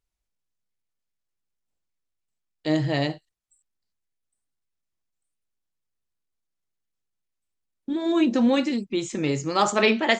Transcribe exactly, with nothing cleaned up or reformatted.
Aham. Muito, muito difícil mesmo. Nossa, pra mim parece